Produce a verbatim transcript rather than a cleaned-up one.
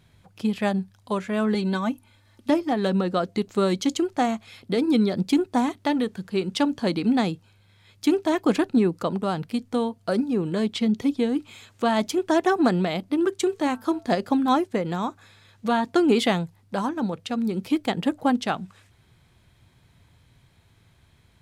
Kieran O'Reilly nói, đây là lời mời gọi tuyệt vời cho chúng ta để nhìn nhận chứng tá đang được thực hiện trong thời điểm này. Chứng tá của rất nhiều cộng đoàn Kitô ở nhiều nơi trên thế giới, và chứng tá đó mạnh mẽ đến mức chúng ta không thể không nói về nó. Và tôi nghĩ rằng đó là một trong những khía cạnh rất quan trọng.